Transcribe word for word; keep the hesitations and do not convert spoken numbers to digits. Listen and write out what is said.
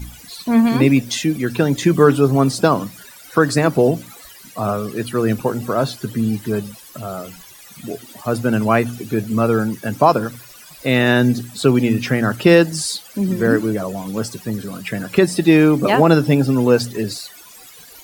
Mm-hmm. Maybe two, you're killing two birds with one stone. For example, uh, it's really important for us to be good uh, husband and wife, a good mother and, and father. And so we need to train our kids. Mm-hmm. Very, we've got a long list of things we want to train our kids to do. But yep. one of the things on the list is